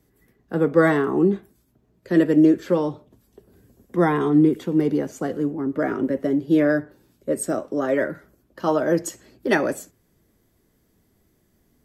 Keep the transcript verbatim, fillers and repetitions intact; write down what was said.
of a brown, kind of a neutral brown, neutral, maybe a slightly warm brown, but then here it's a lighter color. It's, you know, it's